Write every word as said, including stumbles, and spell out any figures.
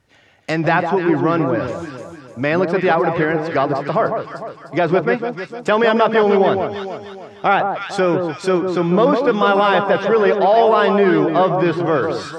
And that's what we run with. Man looks at the outward appearance, God looks at the heart. You guys with me? Tell me I'm not the only one. All right, so, so, so most of my life, that's really all I knew of this verse.